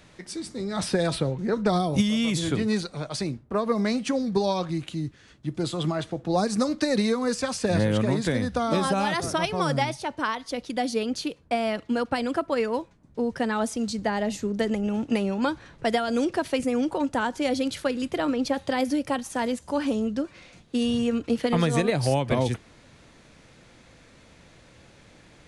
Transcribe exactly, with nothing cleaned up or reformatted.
É que vocês têm acesso ao Gerdau. Isso. Diniz, assim, provavelmente um blog que, de pessoas mais populares não teriam esse acesso. É, Acho que é isso tenho. que ele está... Agora, só tá em modéstia à parte aqui da gente, é, o meu pai nunca apoiou o canal, assim, de dar ajuda nenhum, nenhuma. O pai dela nunca fez nenhum contato e a gente foi literalmente atrás do Ricardo Salles correndo e, infelizmente... Ah, mas ele é Robert...